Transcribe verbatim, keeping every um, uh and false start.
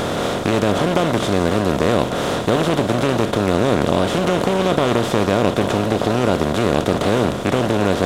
이에 대한 환단부 진행을 했는데요. 여기서도 문재인 대통령은 어, 신종 코로나 바이러스에 대한 어떤 정보 공유라든지 어떤 대응 이런 부분에서